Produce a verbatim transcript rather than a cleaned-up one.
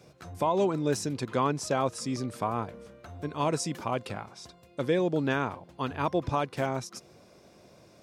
Follow and listen to Gone South Season five, an Odyssey podcast. Available now on Apple Podcasts,